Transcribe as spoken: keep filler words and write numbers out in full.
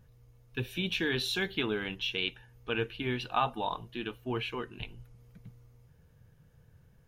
The feature is circular in shape, but appears oblong due to foreshortening.